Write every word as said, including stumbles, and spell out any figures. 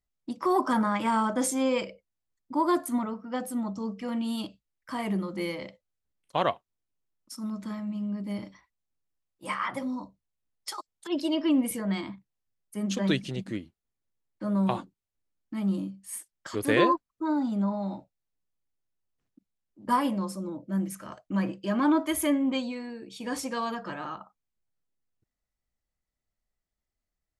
行こうかな。いや、私、ごがつもろくがつも東京に帰るので、あら。そのタイミングで。いやー、でも、ちょっと行きにくいんですよね。全ちょっと行き体的に。にくい。そあ、の、何す予活定動範囲の外の、その、何ですか。まあ、山手線でいう東側だから、